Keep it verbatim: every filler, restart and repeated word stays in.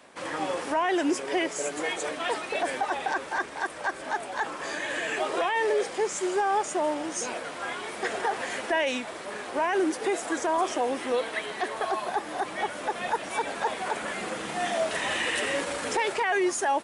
Ryland's pissed. Ryland's pissed as arseholes. Dave, Ryland's pissed as arseholes, look. Take care of yourself.